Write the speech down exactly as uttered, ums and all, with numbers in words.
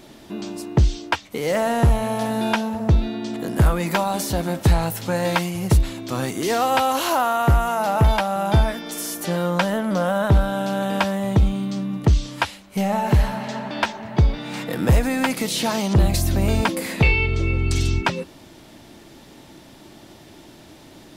Yeah, and now we go our separate pathways, but your heart's still in mine. Yeah, and maybe we could try it next week.